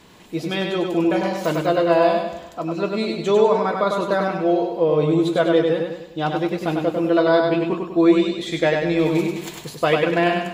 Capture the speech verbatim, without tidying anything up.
इसमें जो कुंडा है सन का लगाया है, मतलब कि जो हमारे पास होता है हम वो यूज कर लेते हैं। यहाँ पे देखिए सन का कुंडा लगाया, बिल्कुल कोई शिकायत नहीं होगी। स्पाइडरमैन